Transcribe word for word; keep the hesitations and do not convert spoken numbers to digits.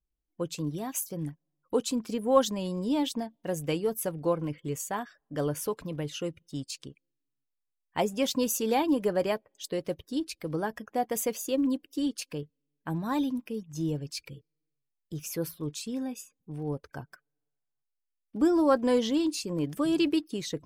Очень явственно, очень тревожно и нежно раздается в горных лесах голосок небольшой птички. А здешние селяне говорят, что эта птичка была когда-то совсем не птичкой, а маленькой девочкой. И все случилось вот как. Было у одной женщины двое ребятишек